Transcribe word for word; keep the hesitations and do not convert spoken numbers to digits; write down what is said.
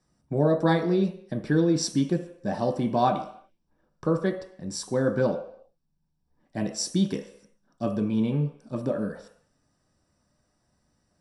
More uprightly and purely speaketh the healthy body, perfect and square built, and it speaketh of the meaning of the earth.